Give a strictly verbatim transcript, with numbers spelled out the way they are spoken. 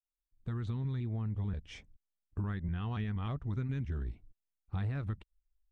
There is only one glitch. Right now I am out with an injury. I have a